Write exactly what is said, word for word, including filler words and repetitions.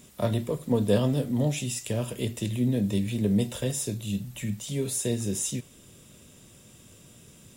À l'époque moderne, Montgiscard était l'une des villes maîtresses du, du diocèse civil.